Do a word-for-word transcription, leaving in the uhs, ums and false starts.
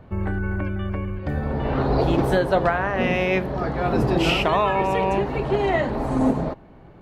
Pizza's arrived. Oh my god, it's denied. Our certificates.